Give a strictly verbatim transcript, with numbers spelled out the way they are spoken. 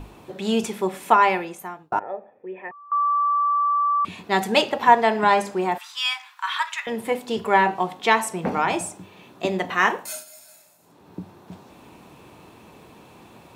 the beautiful fiery sambal. We have now to make the pandan rice, we have here one hundred fifty grams of jasmine rice in the pan.